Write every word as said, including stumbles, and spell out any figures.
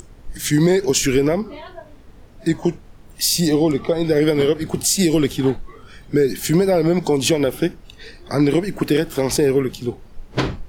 fumer au Suriname, il coûte six euros le quand il arrive en Europe, il coûte six euros le kilo. Mais fumer dans les mêmes conditions en Afrique, en Europe, il coûterait trente-cinq euros le kilo.